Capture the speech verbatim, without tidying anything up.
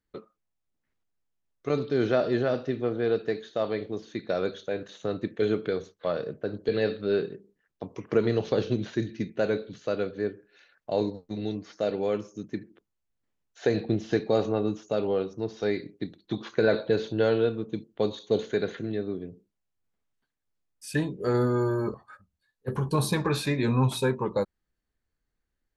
Pronto, eu já, eu já estive a ver até que está bem classificada, que está interessante, e depois eu penso, pá, eu tenho pena é de. Pá, porque para mim não faz muito sentido estar a começar a ver algo do mundo de Star Wars, do tipo, sem conhecer quase nada de Star Wars. Não sei, tipo, tu que se calhar conheces melhor, é do tipo, podes esclarecer essa minha dúvida. Sim, eh, é porque estão sempre a sair, eu não sei por acaso.